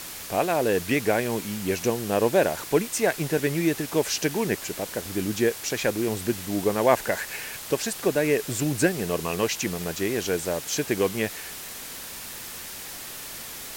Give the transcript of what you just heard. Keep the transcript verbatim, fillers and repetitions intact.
Pala, ale biegają i jeżdżą na rowerach. Policja interweniuje tylko w szczególnych przypadkach, gdy ludzie przesiadują zbyt długo na ławkach. To wszystko daje złudzenie normalności. Mam nadzieję, że za trzy tygodnie